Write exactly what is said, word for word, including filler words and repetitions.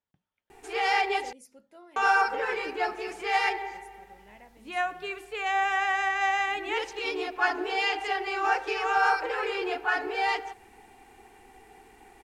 Сень, глюли-белки в сень, девки в сенечки не подметены, оки-ох, люли не подметь.